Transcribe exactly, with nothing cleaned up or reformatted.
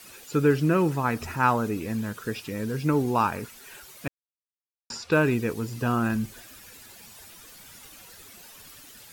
So there's no vitality in their Christianity. There's no life. And a study that was done